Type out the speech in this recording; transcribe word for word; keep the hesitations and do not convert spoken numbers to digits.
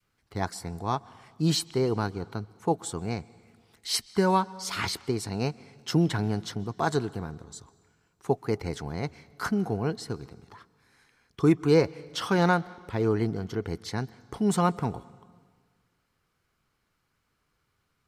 대학생과 이십 대의 음악이었던 포크송에 십 대와 사십 대 이상의 중장년층도 빠져들게 만들어서 포크의 대중화에 큰 공을 세우게 됩니다. 도입부에 처연한 바이올린 연주를 배치한 풍성한 편곡,